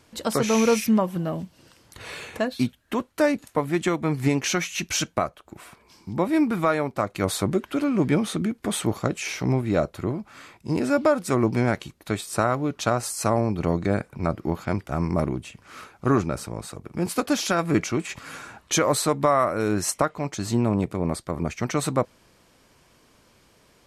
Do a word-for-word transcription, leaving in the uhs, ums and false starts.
Być osobą Toż... rozmowną. Też? I tutaj powiedziałbym w większości przypadków. Bowiem bywają takie osoby, które lubią sobie posłuchać szumu wiatru i nie za bardzo lubią, jak ktoś cały czas, całą drogę nad uchem tam marudzi. Różne są osoby. Więc to też trzeba wyczuć, czy osoba z taką, czy z inną niepełnosprawnością, czy osoba